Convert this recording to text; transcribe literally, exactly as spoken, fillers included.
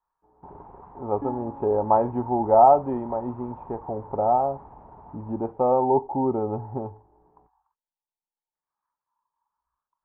Exatamente, é mais divulgado e aí mais gente quer comprar e vira essa loucura, né?